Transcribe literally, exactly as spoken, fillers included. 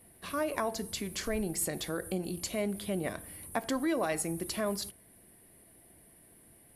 High Altitude Training Center in Iten, Kenya, after realizing the town's